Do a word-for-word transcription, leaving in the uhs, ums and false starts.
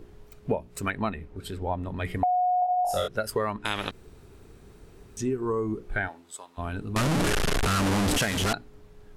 Well, to make money, which is why I'm not making money. So that's where I'm at. Zero pounds online at the moment. And I want to change that.